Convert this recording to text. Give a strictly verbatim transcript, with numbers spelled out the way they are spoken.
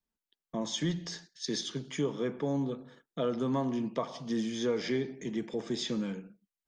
Ensuite, ces structures répondent à la demande d'une partie des usagers et des professionnels.